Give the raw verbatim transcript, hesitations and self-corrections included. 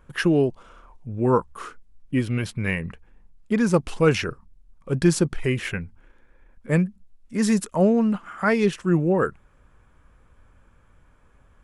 actual work is misnamed. It is a pleasure, a dissipation, and is its own highest reward.